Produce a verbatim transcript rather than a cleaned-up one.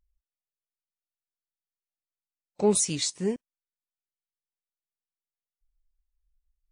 consiste